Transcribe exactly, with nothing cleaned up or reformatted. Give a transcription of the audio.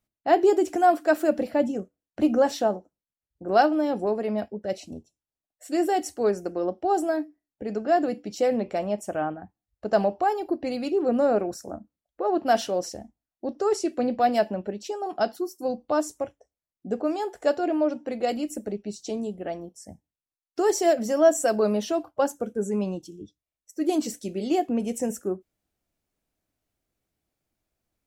Обедать к нам в кафе приходил. Приглашал. Главное вовремя уточнить. Слезать с поезда было поздно, предугадывать печальный конец рано. Потому панику перевели в иное русло. Повод нашелся. У Тоси по непонятным причинам отсутствовал паспорт, документ, который может пригодиться при пересечении границы. Тося взяла с собой мешок паспортозаменителей. Студенческий билет, медицинскую